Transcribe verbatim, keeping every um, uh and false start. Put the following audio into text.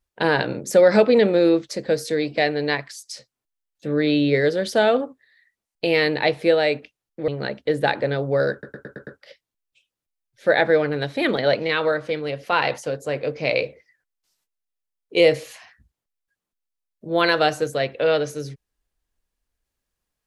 Um, so we're hoping to move to Costa Rica in the next three years or so. And I feel like we're like, is that going to work for everyone in the family? Like now we're a family of five. So it's like, okay, if one of us is like, oh, this is